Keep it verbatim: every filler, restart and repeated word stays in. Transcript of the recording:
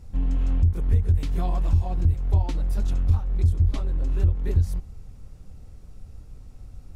The bigger they are, the harder they fall. A touch of pop mixed with blunt and a little bit of